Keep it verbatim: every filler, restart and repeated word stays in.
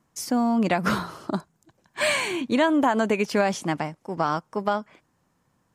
송이라고. 이런 단어 되게 좋아하시나 봐요. 꾸벅꾸벅.